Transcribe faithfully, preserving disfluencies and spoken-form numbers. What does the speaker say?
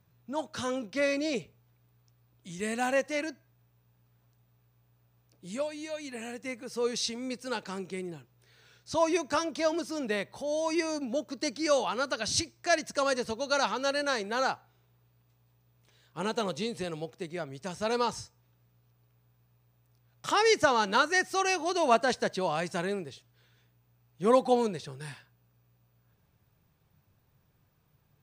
の関係に入れられている。いよいよ入れられていく、そういう親密な関係になる。そういう関係を結んで、こういう目的をあなたがしっかり捕まえてそこから離れないなら、あなたの人生の目的は満たされます。神様はなぜそれほど私たちを愛されるんでしょう。喜ぶんでしょうね。